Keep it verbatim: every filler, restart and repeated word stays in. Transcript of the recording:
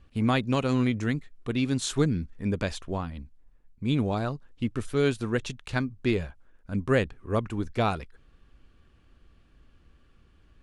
He might not only drink, but even swim in the best wine. Meanwhile, he prefers the wretched camp beer and bread rubbed with garlic.